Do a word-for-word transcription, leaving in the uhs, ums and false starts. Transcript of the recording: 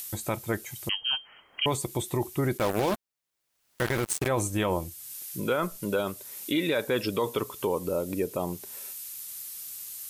Star Trek, черт. Просто по структуре того, как этот сериал сделан. Да, да. Или, опять же, Доктор Кто, да, где там